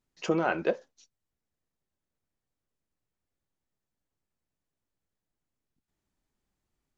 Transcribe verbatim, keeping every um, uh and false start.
초는 안 돼?